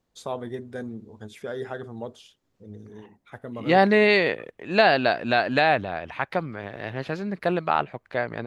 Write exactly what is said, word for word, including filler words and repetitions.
صعب جدا، وما كانش في اي حاجه في الماتش يعني، الحكم ما غلطش. يعني لا لا لا لا لا الحكم، احنا مش عايزين نتكلم بقى على الحكام يعني.